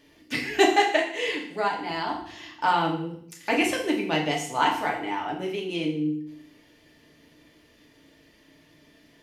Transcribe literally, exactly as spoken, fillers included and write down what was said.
Right now, um, I guess I'm living my best life right now. I'm living in